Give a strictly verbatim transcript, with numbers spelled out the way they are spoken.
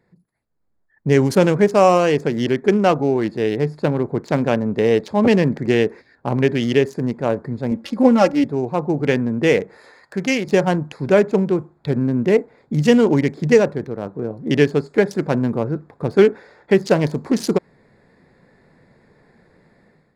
네 우선은 회사에서 일을 끝나고 이제 헬스장으로 곧장 가는데 처음에는 그게 아무래도 일했으니까 굉장히 피곤하기도 하고 그랬는데 그게 이제 한 두 달 정도 됐는데 이제는 오히려 기대가 되더라고요. 이래서 스트레스를 받는 것을 것을 헬스장에서 풀 수가